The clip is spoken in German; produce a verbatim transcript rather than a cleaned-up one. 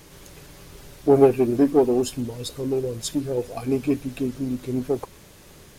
Unter den rigorosen Maßnahmen waren sicher auch einige, die gegen die Genfer